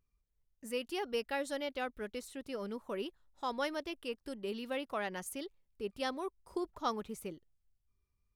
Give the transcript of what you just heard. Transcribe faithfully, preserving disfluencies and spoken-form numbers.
যেতিয়া বেকাৰজনে তেওঁৰ প্ৰতিশ্ৰুতি অনুসৰি সময়মতে কে'কটো ডেলিভাৰী কৰা নাছিল তেতিয়া মোৰ খুব খং উঠিছিল।